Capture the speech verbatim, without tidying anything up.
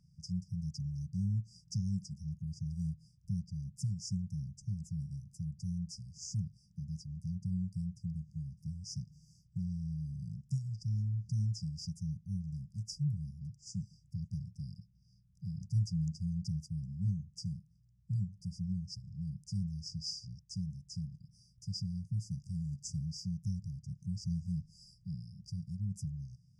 今天的九来帮嘉义吉他歌声乐带着最新的创作演奏专辑《树》来到节目当中跟听众朋友分享。那第一张专辑是在二零一七年是发表的，呃，专辑名称叫做《梦境》。梦就是梦想的梦，境呢是实践的境啊。其实或许可以诠释代表着歌声乐，呃，这一路走来